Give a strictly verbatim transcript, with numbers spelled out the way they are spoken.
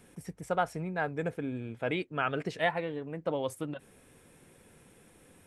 ست سبع سنين عندنا في الفريق ما عملتش اي حاجه غير ان انت بوظت لنا.